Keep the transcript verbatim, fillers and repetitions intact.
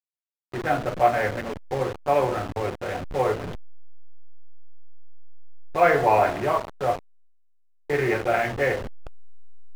Isäntä panee minut pois taloudenhoitajan toimesta. Kaivaa en jaksa, kirjata en kehtaa.